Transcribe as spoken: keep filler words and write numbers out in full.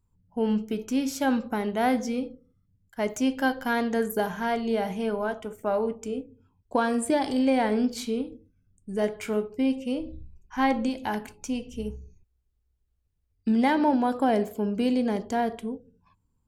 humpitisha mpandaji katika kanda za hali ya hewa tofauti kuanzia ile ya nchi za tropiki hadi Aktiki. Mnamo mwaka wa elfu mbili na tatu,